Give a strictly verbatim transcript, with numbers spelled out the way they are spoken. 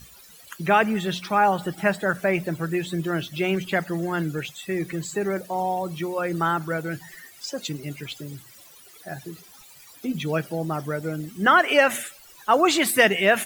God uses trials to test our faith and produce endurance. James chapter one, verse two. Consider it all joy, my brethren. Such an interesting passage. Be joyful, my brethren. Not if. I wish it said if.